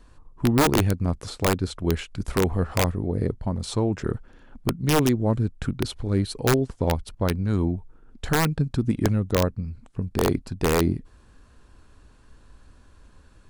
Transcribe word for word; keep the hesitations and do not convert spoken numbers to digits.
who really had not the slightest wish to throw her heart away upon a soldier, but merely wanted to displace old thoughts by new, turned into the inner garden from day to day.